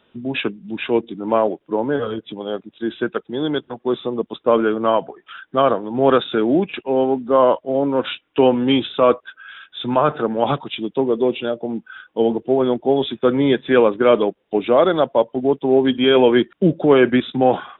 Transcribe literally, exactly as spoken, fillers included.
buše, bušotine malo promjera, recimo nekakvih trideset milimetara koje se onda postavljaju na oboj. Naravno, mora se ući ovoga, ono što mi sad smatramo, ako će do toga doći nekom ovoga povoljnom okolnosti, kad nije cijela zgrada požarena, pa pogotovo ovi dijelovi u koje bismo